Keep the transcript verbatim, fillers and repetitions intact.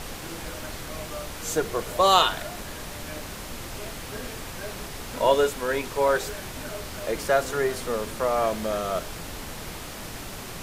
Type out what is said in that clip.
Semper Fi. All this Marine Corps accessories are from uh,